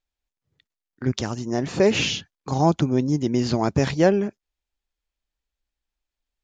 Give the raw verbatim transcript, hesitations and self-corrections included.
Le cardinal Fesch, grand aumônier des maisons impériales